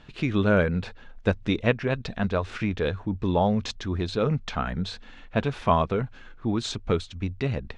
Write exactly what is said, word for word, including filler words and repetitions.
he learned that the Edred and Elfrida who belonged to his own times had a father who was supposed to be dead.